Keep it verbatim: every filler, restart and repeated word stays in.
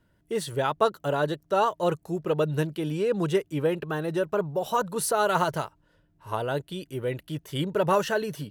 इस व्यापक अराजकता और कुप्रबंधन के लिए मुझे इवेंट मैनेजर पर बहुत गुस्सा आ रहा था, हालांकि इवेंट की थीम प्रभावशाली थी।